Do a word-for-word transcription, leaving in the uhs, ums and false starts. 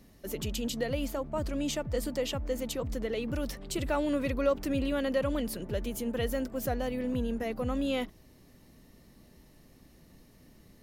zece virgulă cinci de lei sau patru mii șapte sute șaptezeci și opt de lei brut. Circa unu virgulă opt milioane de români sunt plătiți în prezent cu salariul minim pe economie.